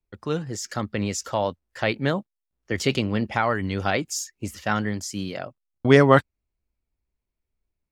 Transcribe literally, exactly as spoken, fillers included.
Berkeley. His company is called Kitemill. They're taking wind power to new heights. He's the founder and C E O. Where work